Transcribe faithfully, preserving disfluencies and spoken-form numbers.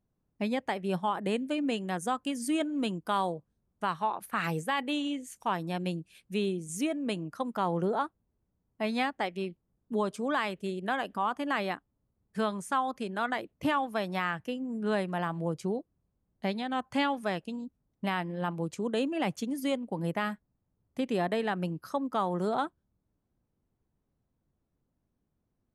Thứ nhất, tại vì họ đến với mình là do cái duyên mình cầu, và họ phải ra đi khỏi nhà mình vì duyên mình không cầu nữa. Đấy nhá, tại vì bùa chú này thì nó lại có thế này ạ. Thường sau thì nó lại theo về nhà cái người mà làm bùa chú. Đấy nhá, nó theo về cái nhà làm bùa chú, đấy mới là chính duyên của người ta. Thế thì ở đây là mình không cầu nữa.